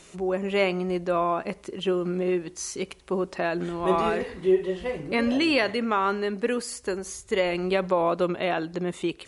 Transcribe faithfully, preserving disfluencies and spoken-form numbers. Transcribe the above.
På en regnig dag, ett rum med utsikt på Hotell Noir. Du, du, det en ledig man, en brusten sträng. Jag bad om eld men fick